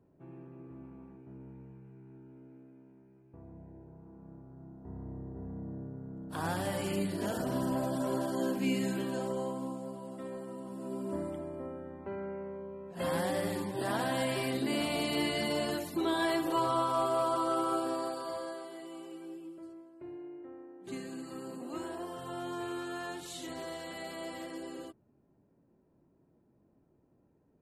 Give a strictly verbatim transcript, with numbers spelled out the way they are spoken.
I love you, Lord, and I lift my voice to worship.